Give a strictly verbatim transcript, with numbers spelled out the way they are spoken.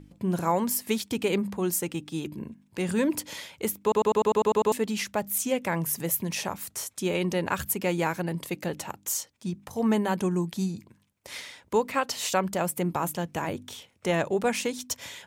Raums wichtige Impulse gegeben. Berühmt ist Bohr für die Spaziergangswissenschaft, die er in den achtziger Jahren entwickelt hat, die Promenadologie. Burckhardt stammte aus dem Basler Deik, der Oberschicht,